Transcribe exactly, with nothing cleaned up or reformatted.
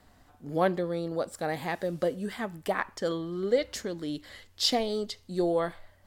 wondering what's going to happen, but you have got to literally change your